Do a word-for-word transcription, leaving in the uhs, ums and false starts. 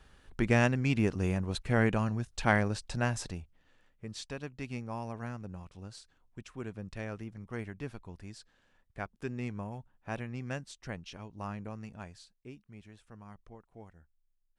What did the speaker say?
began immediately and was carried on with tireless tenacity. Instead of digging all around the Nautilus, which would have entailed even greater difficulties, Captain Nemo had an immense trench outlined on the ice, eight meters from our port quarter.